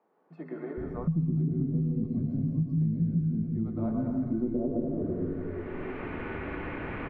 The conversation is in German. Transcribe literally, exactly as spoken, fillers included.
Manche Geräte sollten nicht mit über dreißig